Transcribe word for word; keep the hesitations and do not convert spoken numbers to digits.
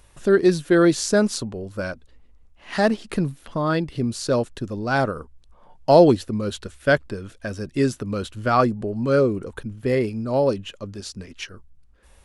author is very sensible that, had he confined himself to the latter, always the most effective as it is the most valuable mode of conveying knowledge of this nature,